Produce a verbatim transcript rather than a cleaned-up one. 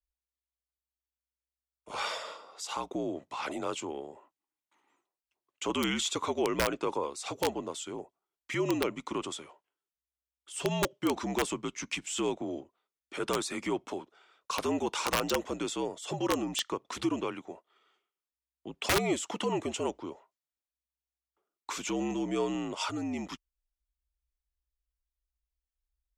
사고 많이 나죠. 저도 일 시작하고 얼마 안 있다가 사고 한 번 났어요. 비 오는 날 미끄러져서요. 손목뼈 금가서 몇 주 깁스하고 배달 세 개 엎어 가던 거 다 난장판 돼서 선불한 음식값 그대로 날리고 뭐, 다행히 스쿠터는 괜찮았고요. 그 정도면 하느님 부...